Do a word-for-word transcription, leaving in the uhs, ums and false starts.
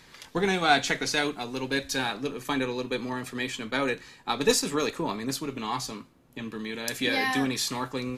We're going to uh, check this out a little bit, uh, find out a little bit more information about it. Uh, but this is really cool. I mean, this would have been awesome in Bermuda if you yeah. do any snorkeling